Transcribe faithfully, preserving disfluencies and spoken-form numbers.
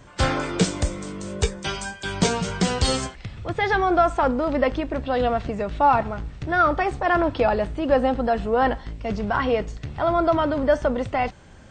Você já mandou a sua dúvida aqui para o programa Fisioforma? Não, tá esperando o quê? Olha, siga o exemplo da Joana, que é de Barretos. Ela mandou uma dúvida sobre estética.